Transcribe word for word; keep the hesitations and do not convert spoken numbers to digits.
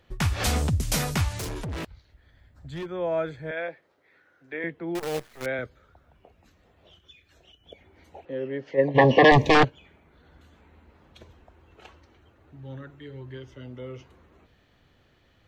जी तो आज है डे टू ऑफ रैप। ये भी फ्रंट बम्पर है, बोनट भी हो गए, फेंडर